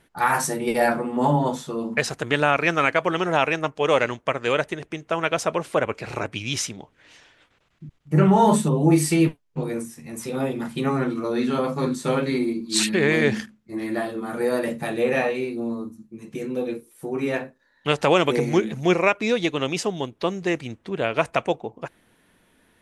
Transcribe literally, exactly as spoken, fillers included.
Ah, sería hermoso. Esas también las arriendan acá, por lo menos las arriendan por hora. En un par de horas tienes pintada una casa por fuera porque es rapidísimo. Qué hermoso, uy, sí, porque en- encima me imagino con el rodillo abajo del sol y, y en Sí. el, en el alma arriba de la escalera ahí como metiéndole furia. No, está bueno porque es muy, es Eh, muy rápido y economiza un montón de pintura, gasta poco.